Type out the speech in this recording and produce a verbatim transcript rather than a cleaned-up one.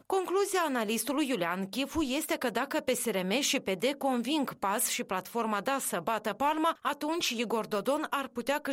Concluzia analistului Iulian Chifu este că dacă P S R M și P D conving P A S și platforma D A S să bată palma, atunci Igor Dodon ar putea câștiga